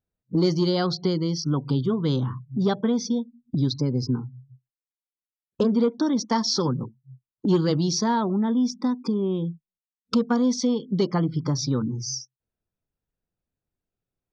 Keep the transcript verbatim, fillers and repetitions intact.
Les diré a ustedes lo que yo vea y aprecie y ustedes no. El director está solo y revisa una lista que, que parece de calificaciones.